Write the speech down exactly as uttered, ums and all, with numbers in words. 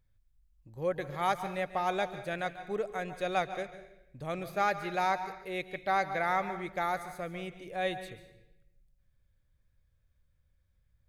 घोडघास नेपालक जनकपुर अञ्चलक धनुषा जिलाक एकटा ग्राम विकास समिति अछि।